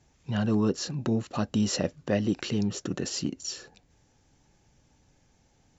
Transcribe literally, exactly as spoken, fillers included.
In other words, both parties have valid claims to the seats.